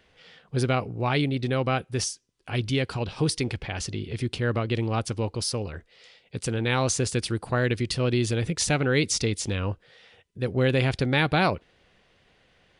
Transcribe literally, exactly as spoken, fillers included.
was about why you need to know about this idea called hosting capacity if you care about getting lots of local solar. It's an analysis that's required of utilities in I think seven or eight states now, that where they have to map out